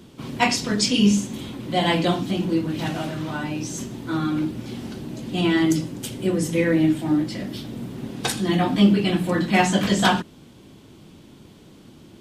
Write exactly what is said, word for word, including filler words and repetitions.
expertise that I don't think we would have otherwise. Um, and it was very informative. And I don't think we can afford to pass up this opportunity.